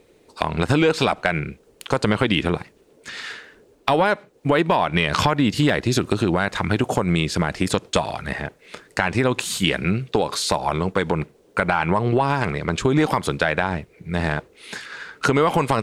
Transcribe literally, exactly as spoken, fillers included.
ของแล้วถ้าเลือกสลับกันก็จะไม่ค่อยดีเท่าไหร่เอาว่าไวท์บอร์ดเนี่ยข้อดีที่ใหญ่ที่สุดก็คือว่าทำให้ทุกคนมีสมาธิจดจ่อนะฮะการที่เราเขียนตัวอักษรลงไปบนกระดานว่างๆเนี่ยมันช่วยเรียกความสนใจได้นะฮะคือไม่ว่าคนฟัง